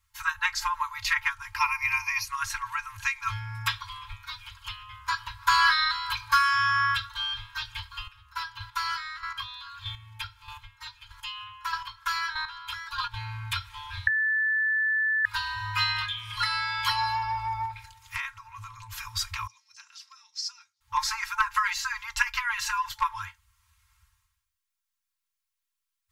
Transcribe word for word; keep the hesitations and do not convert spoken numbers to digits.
for that next one where we check out that kind of, you know, this nice little rhythm thing that... And all of the little fills that go along with that as well. So, I'll see you for that very soon. You take care of yourselves. Bye-bye.